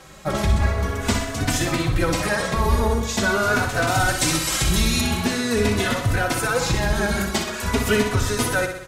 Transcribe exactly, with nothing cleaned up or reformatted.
Przybij piątkę, bądź na takim. Nigdy nie odwraca się. Korzystaj.